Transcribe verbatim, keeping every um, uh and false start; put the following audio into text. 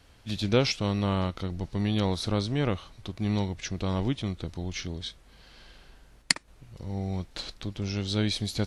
Видите, да, что она как бы поменялась в размерах. Тут немного почему-то она вытянутая получилась. Вот. Тут уже в зависимости от